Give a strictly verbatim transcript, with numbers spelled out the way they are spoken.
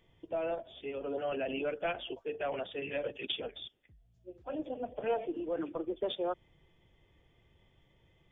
se ordenó la libertad sujeta a una serie de restricciones. ¿Cuáles son las pruebas y bueno, por qué se ha llevado?